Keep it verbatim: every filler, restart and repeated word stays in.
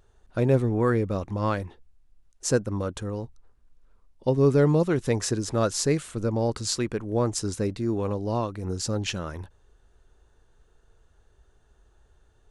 "I never worry about mine," said the Mud Turtle, "although their mother thinks it is not safe for them all to sleep at once as they do on a log in the sunshine."